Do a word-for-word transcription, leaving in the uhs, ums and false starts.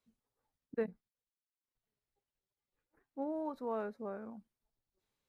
네. 오, 좋아요, 좋아요.